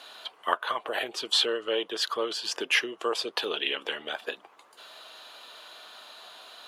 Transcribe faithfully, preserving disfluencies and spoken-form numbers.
Our comprehensive survey discloses the true versatility of their method.